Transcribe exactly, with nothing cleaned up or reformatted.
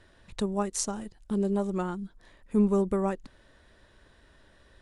to Whiteside and another man, whom Wilbur Wright